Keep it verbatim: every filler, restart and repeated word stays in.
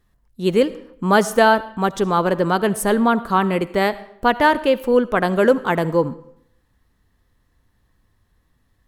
இதில் மஜ்தார் மற்றும் அவரது மகன் சல்மான் கான் நடித்த பட்டார் கே ஃபூல் படங்களும் அடங்கும்.